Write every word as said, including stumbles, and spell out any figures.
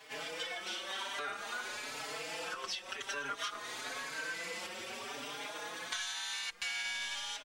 Don't you pick that up from?